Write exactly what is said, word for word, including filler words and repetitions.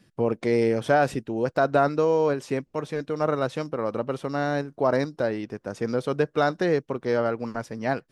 Porque, o sea, si tú estás dando el cien por ciento de una relación, pero la otra persona el cuarenta por ciento y te está haciendo esos desplantes, es porque hay alguna señal.